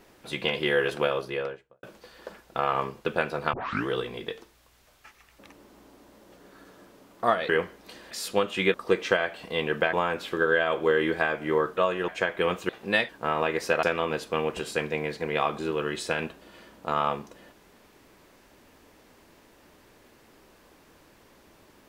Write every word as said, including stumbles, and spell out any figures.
so you can't hear it as well as the others, but um, depends on how much you really need it. Alright, once you get a click track and your back lines, figure out where you have your all your track going through. Next, uh, like I said, I send on this one, which is the same thing, is going to be auxiliary send. Um,